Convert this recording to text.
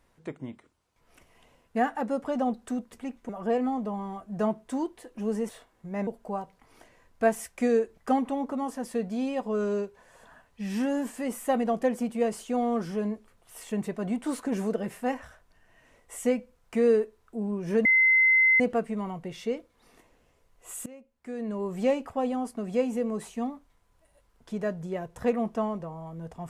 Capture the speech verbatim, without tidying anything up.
technique. Bien, à peu près dans toutes, réellement dans, dans toutes, je vous ai même pourquoi. Parce que quand on commence à se dire euh, je fais ça mais dans telle situation je, je ne fais pas du tout ce que je voudrais faire, c'est que, ou je n'ai pas pu m'en empêcher, c'est que nos vieilles croyances, nos vieilles émotions qui datent d'il y a très longtemps dans notre enfance,